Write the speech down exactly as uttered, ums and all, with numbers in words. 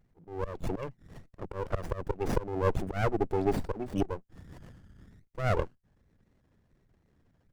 do lote, né? Ela estava atravessando um lote vago, depois desse plano vira. Cara,